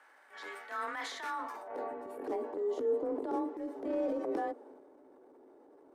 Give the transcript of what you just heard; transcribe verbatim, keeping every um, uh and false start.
J'ai dans ma chambre, distraite, je contemple le téléphone.